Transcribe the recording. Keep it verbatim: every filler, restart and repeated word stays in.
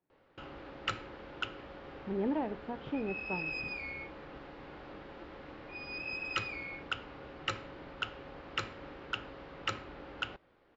Мне нравится общение с вами.